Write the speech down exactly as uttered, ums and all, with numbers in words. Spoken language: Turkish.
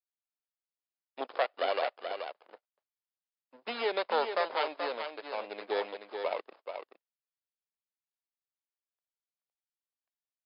Mutfakla alakalı. Bir yemek olsan hangi yemekte kendini görmeni görmeni